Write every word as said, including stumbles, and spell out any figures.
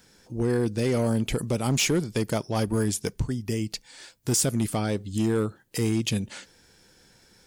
where they are in ter- but I'm sure that they've got libraries that predate the seventy-five year age. And